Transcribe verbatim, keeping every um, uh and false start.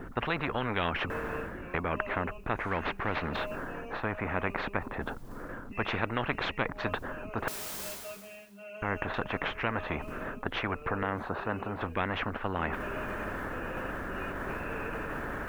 But Lady Ongar should know about Count Petrov's presence, Sophie had expected, but she had not expected that her to such extremity that she would pronounce a sentence of banishment for life.